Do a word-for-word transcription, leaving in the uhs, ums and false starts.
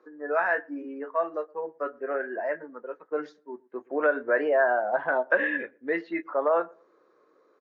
إن الواحد يخلّص هوبا الدرا أيام المدرسة خلصت والطفولة البريئة مشيت خلاص.